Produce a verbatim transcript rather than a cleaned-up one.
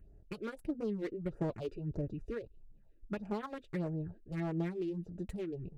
It must have been written before eighteen thirty-three, but how much earlier there are no means of determining.